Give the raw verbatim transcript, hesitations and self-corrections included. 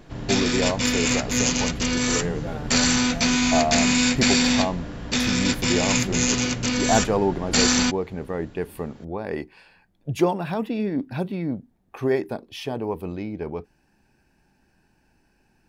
all of the answers at a certain point in your career, then um, people come to you for the answer. And the agile organizations work in a very different way. John, how do you how do you create that shadow of a leader where